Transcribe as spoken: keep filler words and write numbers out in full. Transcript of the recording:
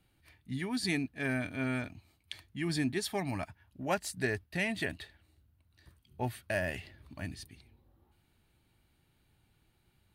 using uh, uh, using this formula, what's the tangent of A minus B?